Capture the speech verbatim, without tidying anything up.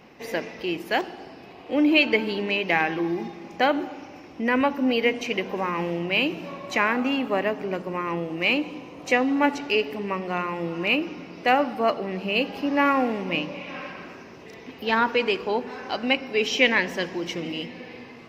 सबके सब उन्हें दही में डालूं, तब नमक मिर्च छिड़कवाऊँ मैं, चांदी वर्क लगवाऊँ मैं, चम्मच एक मंगाऊँ मैं, तब वह उन्हें खिलाऊँ मैं। यहाँ पे देखो, अब मैं क्वेश्चन आंसर पूछूंगी।